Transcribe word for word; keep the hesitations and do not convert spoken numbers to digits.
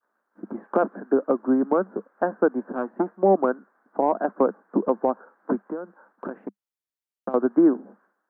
described the agreement as a decisive moment for efforts to avoid Britain crashing out the deal.